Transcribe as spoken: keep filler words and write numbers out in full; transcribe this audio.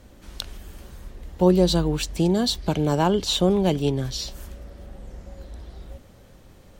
Polles agostines per Nadal són gallines.